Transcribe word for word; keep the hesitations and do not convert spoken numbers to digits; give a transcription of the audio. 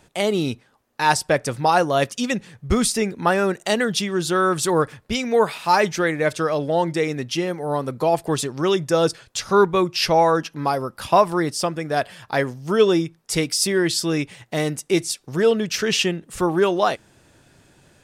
any aspect of my life, even boosting my own energy reserves or being more hydrated after a long day in the gym or on the golf course. It really does turbocharge my recovery. It's something that I really take seriously, and it's real nutrition for real life.